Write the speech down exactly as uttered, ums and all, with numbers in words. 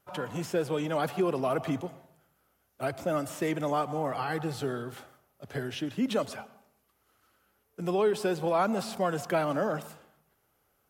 doctor, and he says, well, you know, I've healed a lot of people. I plan on saving a lot more. I deserve a parachute. He jumps out. And the lawyer says, well, I'm the smartest guy on earth.